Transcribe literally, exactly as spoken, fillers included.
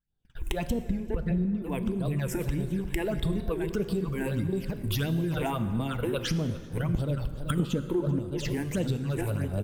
त्याच्या तीन पत्नींनी वाटून घेण्यासाठी त्याला थोडी पवित्र खीर मिळाली, ज्यामुळे राम, मार, लक्ष्मण, भरत आणि शत्रुघ्न यांचा जन्म झाला.